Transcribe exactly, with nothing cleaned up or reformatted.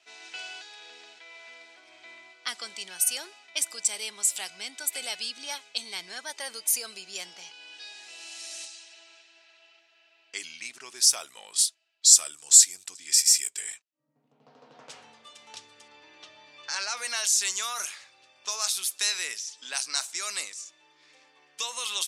A continuación, escucharemos fragmentos de la Biblia en la Nueva Traducción Viviente. El libro de Salmos, Salmo ciento diecisiete. Alaben al Señor, todas ustedes, las naciones, todos los